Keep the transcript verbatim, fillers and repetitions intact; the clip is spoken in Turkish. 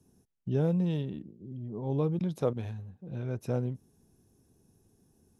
Yani e, olabilir tabii. Evet yani